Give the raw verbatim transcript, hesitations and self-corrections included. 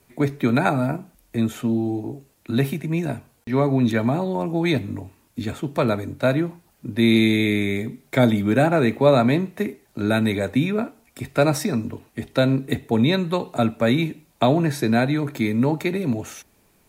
cuestionada en su legitimidad. Yo hago un llamado al gobierno y a sus parlamentarios de calibrar adecuadamente la negativa que están haciendo. Están exponiendo al país a un escenario que no queremos.